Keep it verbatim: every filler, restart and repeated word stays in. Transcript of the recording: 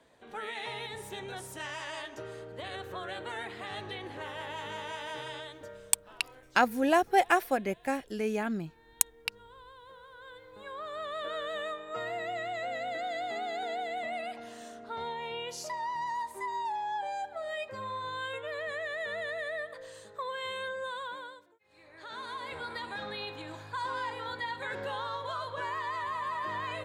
Prints in the sand, they're forever hand in hand. Avulape afodeka leyame.